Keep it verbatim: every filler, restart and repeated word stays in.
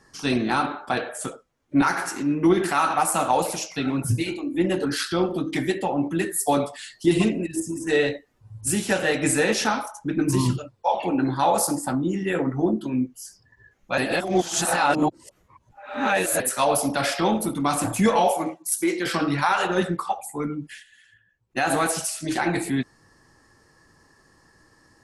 springen, ja, weil nackt in null Grad Wasser rauszuspringen und es weht und windet und stürmt und Gewitter und Blitz und hier hinten ist diese sichere Gesellschaft mit einem sicheren Job und einem Haus und Familie und Hund und weil er muss ja ist jetzt raus und da stürmt und du machst die Tür auf und es weht dir schon die Haare durch den Kopf und ja, so hat sich das für mich angefühlt.